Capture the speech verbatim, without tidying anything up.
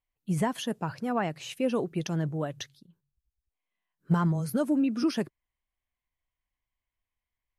i zawsze pachniała jak świeżo upieczone bułeczki. Mamo, znowu mi brzuszek